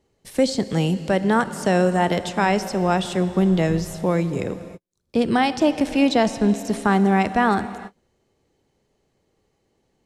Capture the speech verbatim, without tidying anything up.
efficiently, but not so that it tries to wash your windows for you. It might take a few adjustments to find the right balance.